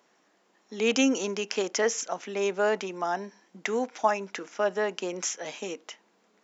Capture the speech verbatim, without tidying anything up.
leading indicators of labour demand do point to further gains ahead